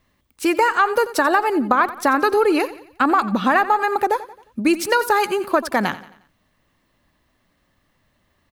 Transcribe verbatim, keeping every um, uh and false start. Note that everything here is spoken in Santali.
ᱪᱮᱫᱟᱜ ᱟᱢ ᱫᱚ ᱪᱟᱞᱟᱣᱮᱱ ᱵᱟᱨ ᱪᱟᱸᱫᱳ ᱫᱷᱩᱨᱤᱭᱟᱹ ᱟᱢᱟᱜ ᱵᱷᱟᱲᱟ ᱵᱟᱢ ᱮᱢ ᱟᱠᱟᱫᱟ? ᱵᱤᱪᱷᱱᱟᱹᱣ ᱥᱟᱹᱦᱤᱡ ᱤᱧ ᱠᱷᱚᱡ ᱠᱟᱱᱟ ᱾